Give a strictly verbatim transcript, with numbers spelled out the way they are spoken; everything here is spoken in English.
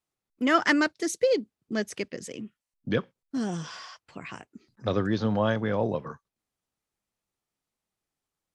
No, I'm up to speed. Let's get busy. Yep. Oh, poor Hot. Another reason why we all love her.